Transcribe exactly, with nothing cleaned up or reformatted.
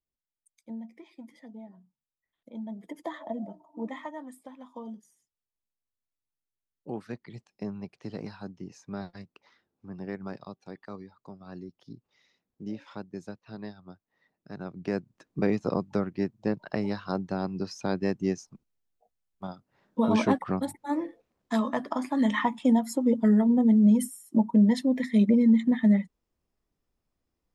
انك تحكي دي شجاعة، لانك بتفتح قلبك، وده حاجة مش سهلة خالص. وفكرة إنك تلاقي حد يسمعك من غير ما يقاطعك أو يحكم عليكي، دي في حد ذاتها نعمة. أنا بجد بقيت أقدر جدا أي حد عنده استعداد يسمع. واوقات وشكرا. اصلا اوقات اصلا الحكي نفسه بيقربنا من ناس ما كناش متخيلين ان احنا هنرتاح.